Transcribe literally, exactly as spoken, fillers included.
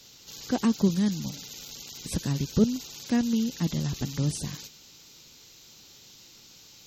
keagungan-Mu, sekalipun kami adalah pendosa.